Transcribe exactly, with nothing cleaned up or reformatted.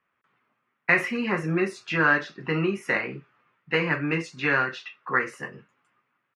As he has misjudged the Nisei, they have misjudged Grayson.